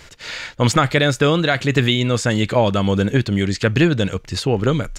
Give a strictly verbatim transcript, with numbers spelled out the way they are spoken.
De snackade en stund, drack lite vin och sen gick Adam och den utomjordiska bruden upp till sovrummet.